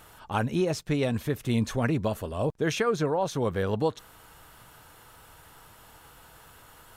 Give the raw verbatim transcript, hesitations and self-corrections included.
On E S P N fifteen twenty Buffalo, their shows are also available